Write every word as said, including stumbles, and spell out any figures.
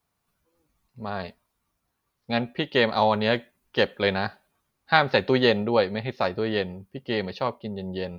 ไม่ งั้นพี่เกมเอาอันเนี้ยเก็บเลยนะ ห้ามใส่ตู้เย็นด้วย ไม่ให้ใส่ตู้เย็น พี่เกมอะชอบกินเย็น